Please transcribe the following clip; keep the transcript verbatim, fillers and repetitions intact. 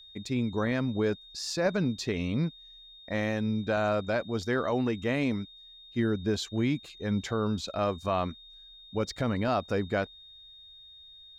nineteen, Graham with seventeen, and uh, that was their only game here this week in terms of um, what's coming up. They've got